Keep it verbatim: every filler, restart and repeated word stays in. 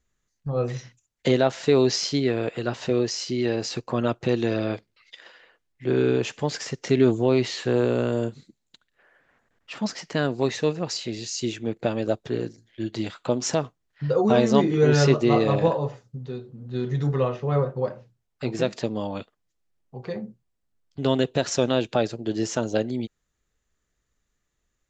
Ouais. Elle a fait aussi, euh, elle a fait aussi euh, ce qu'on appelle euh, le, je pense que c'était le voice, euh, je pense que c'était un voice-over si, si je me permets d'appeler, de le dire comme ça. Bah, oui, Par oui, exemple, oui, euh, pousser la, des, la- la euh, voix off de, de- du doublage. Ouais, ouais, ouais. Ok, exactement, ouais. ok. Dans des personnages, par exemple, de dessins animés.